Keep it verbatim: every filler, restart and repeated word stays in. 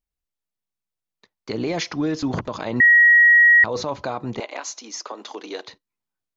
Der Lehrstuhl sucht noch einen Hausaufgaben der Erstis kontrolliert.